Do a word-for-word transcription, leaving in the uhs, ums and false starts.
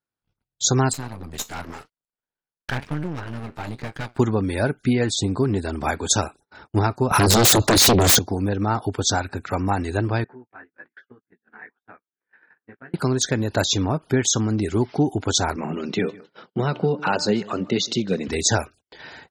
समाचार अब विस्तारमा। काठमाडौँ महानगरपालिकाका पूर्व मेयर पीएल सिंहको निधन भएको छ। उहाँको आज सतासी वर्षको उमेरमा उपचारका क्रममा निधन भएको पारिवारिक स्रोतले जनाएको छ। नेपाली कंग्रेसका नेता सिंह पेट सम्बन्धी रोगको उपचारमा हुनुहुन्थ्यो। उहाँको आजै अन्त्येष्टि गरिँदैछ।